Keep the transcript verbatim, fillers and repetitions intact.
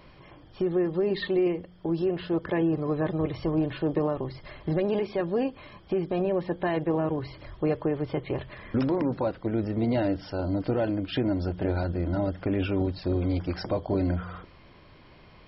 ці вы выйшлі ў іншую краіну, вы вярнуліся ў іншую Беларусь? Змяніліся вы, ці змянілася тая Беларусь, у якой вы цяпер? У любым выпадку людзі мяняюцца натуральным чынам за тры гады, нават калі жывуць у нейкіх спакойных